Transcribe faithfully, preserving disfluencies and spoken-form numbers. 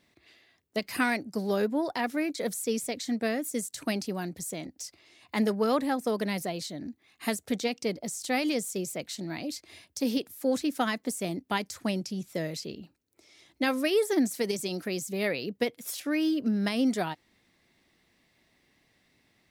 The current global average of C-section births is twenty-one percent, and the World Health Organization has projected Australia's C-section rate to hit forty-five percent by twenty thirty. Now, reasons for this increase vary, but three main drivers.